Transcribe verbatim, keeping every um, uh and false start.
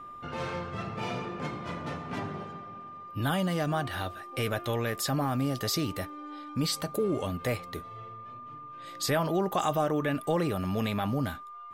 Naina ja Madhav eivät olleet samaa mieltä siitä, mistä kuu on tehty. Se on ulkoavaruuden Olion munima muna,